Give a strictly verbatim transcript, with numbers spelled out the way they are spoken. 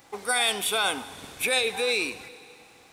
Grandson, J V.